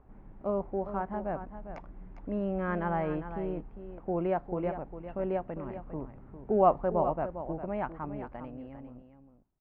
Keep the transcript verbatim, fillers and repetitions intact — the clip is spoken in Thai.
เออครูคะถ้าแบบมีงานอะไรที่ครูเรียกครูเรียกแบบช่วยเรียกไปหน่อยคือกูเคยบอกว่าแบบกูก็ไม่อยากทำอยู่แต่ในนี้